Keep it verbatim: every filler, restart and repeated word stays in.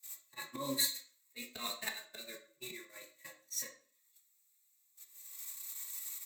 At most, they thought that another meteorite had descended.